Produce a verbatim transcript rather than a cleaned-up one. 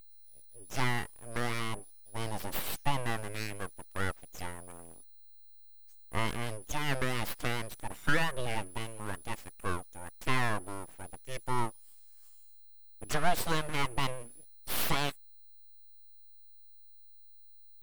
Jeremiah manages to spend in the name of the prophet Jeremiah. Uh, and Jeremiah's times could hardly have been more difficult or terrible for the people. Jerusalem had been sacked